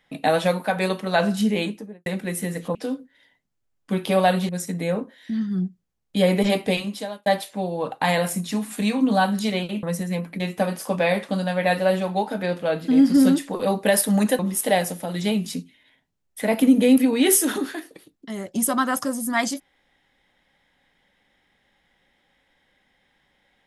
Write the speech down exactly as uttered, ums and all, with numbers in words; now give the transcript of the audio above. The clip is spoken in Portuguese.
Ela joga o cabelo pro lado direito, por exemplo, esse executo, porque o lado direito você deu. Uhum. E aí, de repente, ela tá, tipo, aí ela sentiu frio no lado direito, esse exemplo, que ele tava descoberto, quando na verdade ela jogou o cabelo pro lado direito. Eu sou, Uhum. tipo, eu presto muita, eu me estresso, eu falo, gente, será que ninguém viu isso? É, isso é uma das coisas mais